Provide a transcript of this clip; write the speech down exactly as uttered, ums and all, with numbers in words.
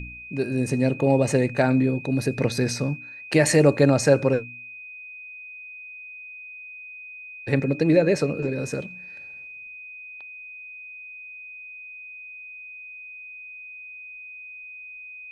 de, de enseñar cómo va a ser el cambio, cómo es el proceso, qué hacer o qué no hacer. Por ejemplo, no tengo idea de eso, ¿no? Debería hacer.